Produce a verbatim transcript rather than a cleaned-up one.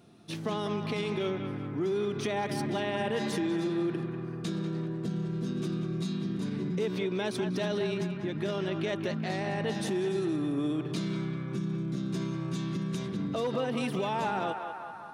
From Kangaroo Jack's latitude. If you mess with Deli, you're gonna get the attitude. Oh, but he's wild.